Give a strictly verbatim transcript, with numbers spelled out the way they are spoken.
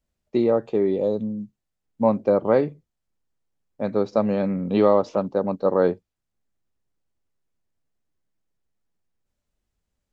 tía que vive en Monterrey, entonces también iba bastante a Monterrey.